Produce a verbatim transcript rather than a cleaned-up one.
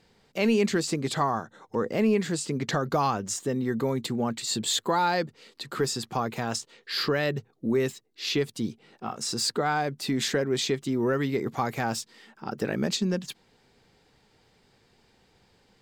any interest in guitar or any interest in guitar gods, then you're going to want to subscribe to Chris's podcast, Shred with Shifty. Uh, subscribe to Shred with Shifty wherever you get your podcasts. Uh, did I mention that it's